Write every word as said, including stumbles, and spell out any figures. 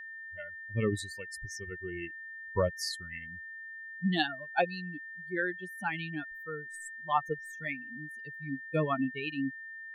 Okay. I thought it was just like specifically Brett's strain. No, I mean, you're just signing up for lots of strains if you go on a dating